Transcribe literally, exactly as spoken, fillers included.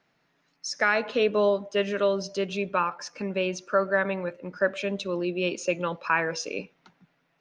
Sky Cable Digital's Digibox conveys programming with encryption to alleviate signal piracy.